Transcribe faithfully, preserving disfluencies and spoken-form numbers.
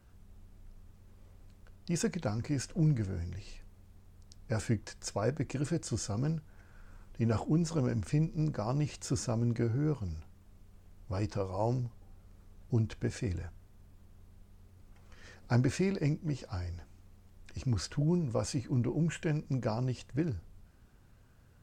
Dieser Gedanke ist ungewöhnlich. Er fügt zwei Begriffe zusammen, die nach unserem Empfinden gar nicht zusammengehören: weiter Raum und Befehle. Ein Befehl engt mich ein. Ich muss tun, was ich unter Umständen gar nicht will.